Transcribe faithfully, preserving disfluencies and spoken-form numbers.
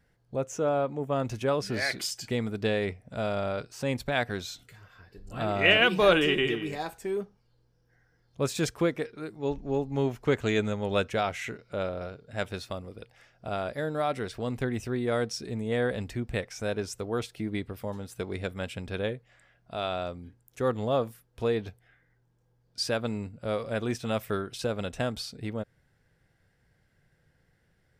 Let's uh, move on to Jealous's Next. game of the day. Uh, Saints Packers. God, uh, yeah, did buddy. To, did we have to? Let's just quick. We'll we'll move quickly, and then we'll let Josh uh, have his fun with it. Uh, Aaron Rodgers, one hundred thirty-three yards in the air and two picks. That is the worst Q B performance that we have mentioned today. Um, Jordan Love played seven, uh, at least enough for seven attempts. He went